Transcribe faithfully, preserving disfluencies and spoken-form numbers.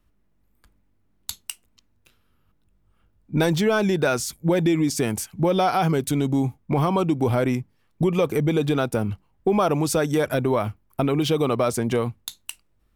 Nigerian leaders wey dey recent: Bola Ahmed Tinubu, Muhammadu Buhari, Goodluck Ebele Jonathan, Umar Musa Yar'Adua and Olusegun Obasanjo.